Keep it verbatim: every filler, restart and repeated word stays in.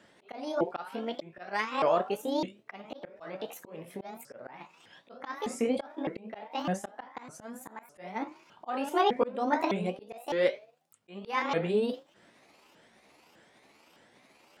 कली वो काफी मीटिंग कर रहा है और किसी कंटेंट पॉलिटिक्स को इन्फ्लुएंस कर रहा है। तो काफी सीरीज ऑफ मीटिंग करते हैं, सबका कंसर्न समझते हैं और इसमें कोई दो मत नहीं है कि जैसे इंडिया में भी